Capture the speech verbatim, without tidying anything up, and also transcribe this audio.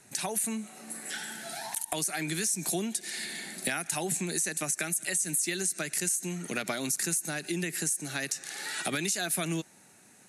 Taufen aus einem gewissen Grund. Ja, Taufen ist etwas ganz Essentielles bei Christen oder bei uns Christenheit, in der Christenheit. Aber nicht einfach nur